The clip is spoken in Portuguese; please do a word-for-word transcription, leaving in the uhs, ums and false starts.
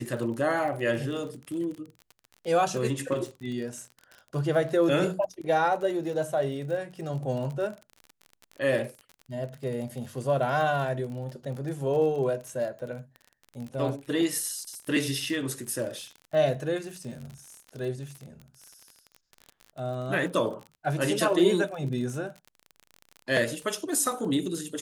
de cada lugar, viajando, tudo. Eu acho Então a que gente três pode. dias. Porque vai ter o dia Hã? da chegada e o dia da saída, que não conta, É. né? Porque, enfim, fuso horário, muito tempo de voo, etcétera. Então, Então, três, três destinos, o que, que você acha? é, três destinos. Três destinos. Ah, É, então, a a gente gente já finaliza tem. com Ibiza. É, a gente pode começar comigo, a gente pode